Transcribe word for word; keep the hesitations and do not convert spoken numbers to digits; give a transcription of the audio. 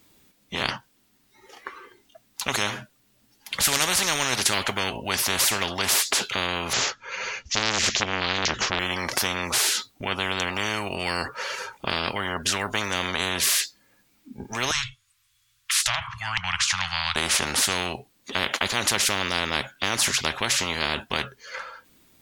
Yeah. Okay. So another thing I wanted to talk about with this sort of list of things to keep in mind you're creating things, whether they're new or uh, or you're absorbing them, is really stop worrying about external validation. So I, I kind of touched on that in that answer to that question you had, but